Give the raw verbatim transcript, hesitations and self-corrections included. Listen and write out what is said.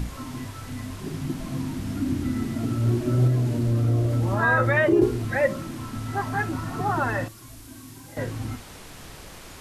Red, red, come on.